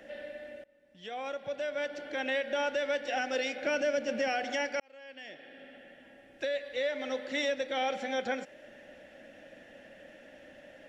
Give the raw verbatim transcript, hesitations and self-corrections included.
Europe दे विच Canada दे विच अमरीका दे विच दिहाड़ियां कर रहे ने ते ये मनुखी अधिकार संगठन